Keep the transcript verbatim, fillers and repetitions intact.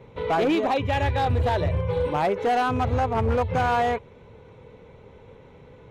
यही भाईचारा का मिसाल है। भाईचारा मतलब हम लोग का एक